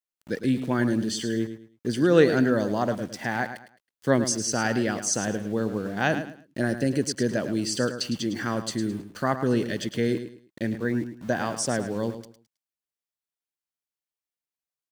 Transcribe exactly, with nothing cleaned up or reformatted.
the equine industry is really under a lot of attack from society outside of where we're at. And I think it's good that we start teaching how to properly educate and bring the outside world